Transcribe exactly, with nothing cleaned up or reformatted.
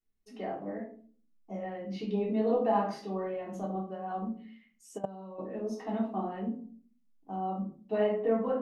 together, and she gave me a little backstory on some of them. So it was kind of fun. Um, but there was